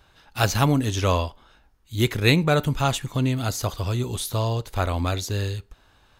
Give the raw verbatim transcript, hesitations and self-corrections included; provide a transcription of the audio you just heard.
از همون اجرا یک رنگ براتون پخش میکنیم از ساخته های استاد فرامرز